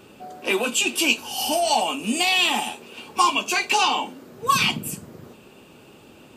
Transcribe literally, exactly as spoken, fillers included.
Hey, what you think? Oh, nah. Mama, try come. What?